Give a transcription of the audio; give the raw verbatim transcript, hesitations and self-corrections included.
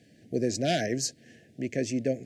with his knives because you don't